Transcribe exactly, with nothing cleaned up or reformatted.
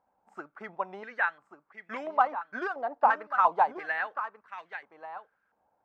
สื่อพิมพ์วันนี้หรือยังสื่อพิมพ์รู้ไหมเรื่องนั้นกลายเป็นข่าวใหญ่ไปแล้วกลายเป็นข่าวใหญ่ไปแล้ว